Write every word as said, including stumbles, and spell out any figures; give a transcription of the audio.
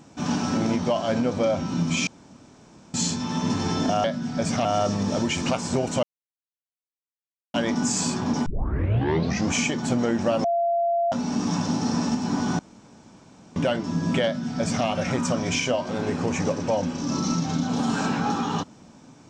And you've got another uh, as um, which is classed as auto, and it's which will ship to mood around. You don't get as hard a hit on your shot, and then of course you've got the bomb.